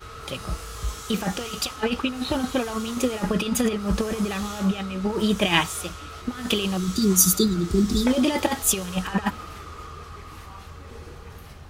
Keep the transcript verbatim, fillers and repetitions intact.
I fattori chiave qui non sono solo l'aumento della potenza del motore della nuova B M W i tre S, ma anche l'innovativo sistema di controllo e della trazione adatto